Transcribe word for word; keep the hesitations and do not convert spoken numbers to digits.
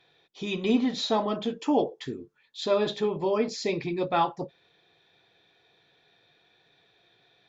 He needed someone to talk to so as to avoid thinking about the